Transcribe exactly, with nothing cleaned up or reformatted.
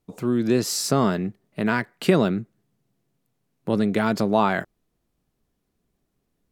through this son and I kill him, well, then God's a liar.